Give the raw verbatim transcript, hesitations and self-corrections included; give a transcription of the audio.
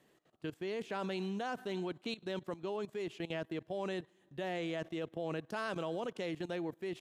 to fish. I mean, nothing would keep them from going fishing at the appointed day, at the appointed time. And on one occasion, they were fishing